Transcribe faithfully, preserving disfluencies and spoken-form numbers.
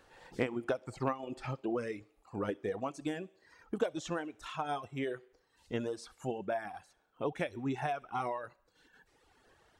And we've got the throne tucked away right there. Once again, we've got the ceramic tile here in this full bath. Okay, we have our